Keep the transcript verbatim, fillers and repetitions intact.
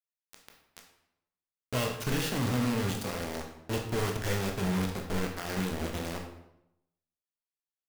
Well, traditional homeowners uh, look forward to paying up in most of their retirement, you know.